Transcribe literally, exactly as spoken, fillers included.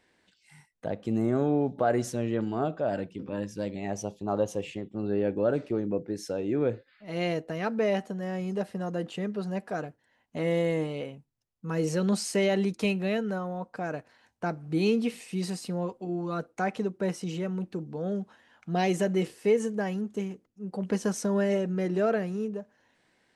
Tá que nem o Paris Saint-Germain, cara, que parece que vai ganhar essa final dessa Champions aí agora, que o Mbappé saiu, é. É, tá em aberta, né? Ainda a final da Champions, né, cara? É. Mas eu não sei ali quem ganha, não, ó, cara. Tá bem difícil, assim. O, o ataque do P S G é muito bom, mas a defesa da Inter, em compensação, é melhor ainda.